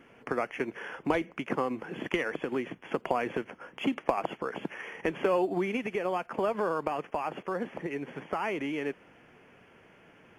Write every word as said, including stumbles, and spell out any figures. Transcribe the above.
production might become scarce, at least supplies of cheap phosphorus. And so we need to get a lot cleverer about phosphorus in society, and it's